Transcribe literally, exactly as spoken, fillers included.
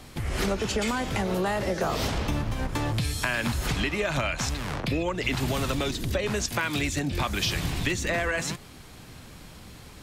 Look at your mark and let it go. And Lydia Hearst, born into one of the most famous families in publishing. This heiress